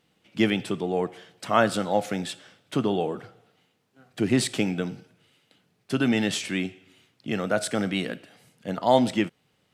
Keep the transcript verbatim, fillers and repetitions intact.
giving to the Lord, tithes and offerings to the Lord, to His kingdom, to the ministry, you know, that's going to be it. And almsgiving.